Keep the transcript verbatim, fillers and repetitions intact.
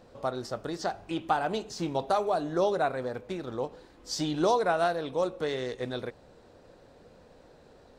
para el Saprissa, y para mí, si Motagua logra revertirlo, si logra dar el golpe en el